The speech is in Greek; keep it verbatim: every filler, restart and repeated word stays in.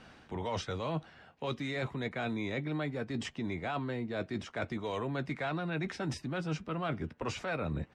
υπουργός εδώ, ότι έχουν κάνει έγκλημα, γιατί τους κυνηγάμε, γιατί τους κατηγορούμε. Τι κάνανε, ρίξαν τις τιμές στα σούπερ μάρκετ. Προσφέρανε.